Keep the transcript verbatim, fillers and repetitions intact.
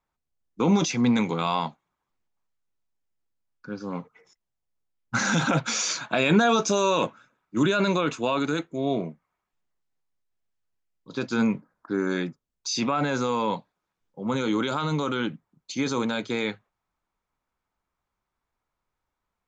너무 재밌는 거야. 그래서 아, 옛날부터 요리하는 걸 좋아하기도 했고, 어쨌든 그 집안에서 어머니가 요리하는 거를 뒤에서 그냥 이렇게